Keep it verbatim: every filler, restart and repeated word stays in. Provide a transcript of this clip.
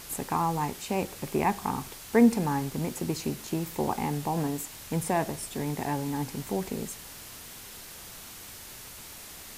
cigar-like shape of the aircraft bring to mind the Mitsubishi G four M bombers in service during the early nineteen forties.